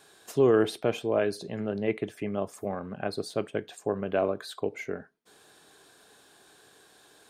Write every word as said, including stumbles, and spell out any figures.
Fleur specialized in the naked female form as a subject for medallic sculpture.